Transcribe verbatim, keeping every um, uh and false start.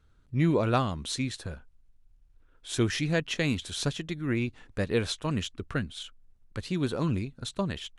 New alarm seized her. So she had changed to such a degree that it astonished the prince, but he was only astonished.